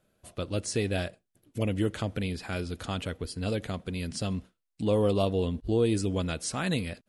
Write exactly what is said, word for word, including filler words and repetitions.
But let's say that one of your companies has a contract with another company and some lower level employee is the one that's signing it.